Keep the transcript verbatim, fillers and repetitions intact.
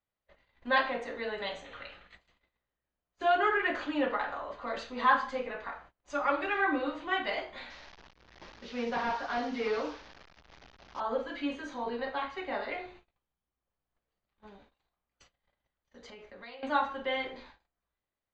And that gets it really nice and clean. So in order to clean a bridle, of course, we have to take it apart. So I'm going to remove my bit, which means I have to undo all of the pieces holding it back together. So take the reins off the bit,